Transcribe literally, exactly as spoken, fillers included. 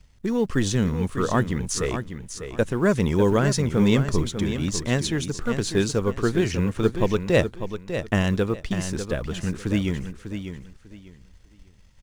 We will presume, for argument's sake, that the revenue arising from the impost duties answers the purposes of a provision for the public debt and of a peace establishment for the Union.